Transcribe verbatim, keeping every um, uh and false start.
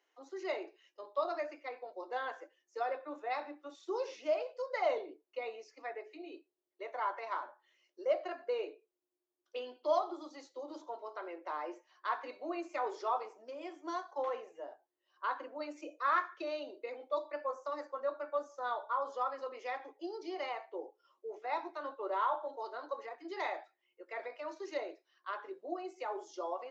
É um sujeito. Então, toda vez que cair concordância, você olha para o verbo e para o sujeito dele, que é isso que vai definir. Letra A está errada. Letra B. Em todos os estudos comportamentais, atribuem-se aos jovens mesma coisa. Atribuem-se a quem? Perguntou com preposição, respondeu com preposição. Aos jovens, objeto indireto. O verbo está no plural, concordando com o objeto indireto. Eu quero ver quem é o sujeito. Atribuem-se aos jovens